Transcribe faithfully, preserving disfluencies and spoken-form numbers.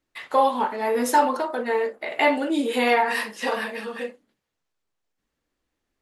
Câu hỏi là rồi sao mà các bạn là em muốn nghỉ hè à? Trời ơi.